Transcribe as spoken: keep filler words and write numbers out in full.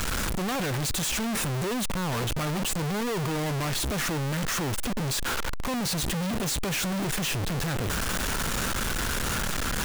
The latter is to strengthen those powers by which the royal guard by special natural fitness promises to be especially efficient and happy.